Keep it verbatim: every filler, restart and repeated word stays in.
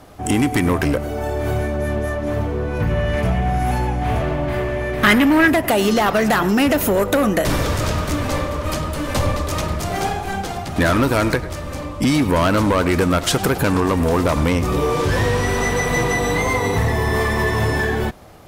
ഇനി പിന്നോട്ടില്ല. അനുമോളുടെ കയ്യിൽ അവളുടെ അമ്മയുടെ ഫോട്ടോ ഉണ്ട്. ഞാനൊന്ന് കാണട്ടെ ഈ വാനമ്പാടിയുടെ നക്ഷത്ര കണ്ണുള്ള മോളുടെ അമ്മയെ.